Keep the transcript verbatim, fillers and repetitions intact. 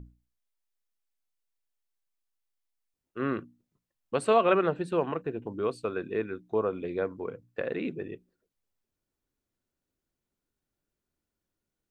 إمم. بس هو غالبًا لو في سوبر ماركت يكون بيوصّل للإيه، للقرى اللي جنبه يعني، تقريبًا يعني.